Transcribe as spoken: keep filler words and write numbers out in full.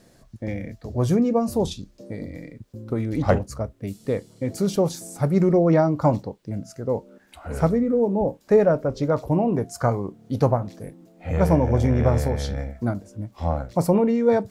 えー、とごじゅうにばん装置、えー、という糸を使っていて、はい、通称サビルローヤーンカウントっていうんですけど、はい、サビルローのテーラーたちが好んで使う糸番手がそのごじゅうにばん装置なんですね。はい、まあその理由はやっ